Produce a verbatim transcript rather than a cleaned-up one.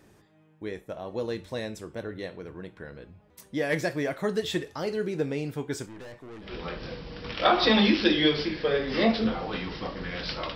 with uh, well-laid plans, or better yet, with a Runic Pyramid. Yeah, exactly. A card that should either be the main focus of your deck or... Like that. I'm telling you, you said U F C fight again tonight. Well, you fucking ass out.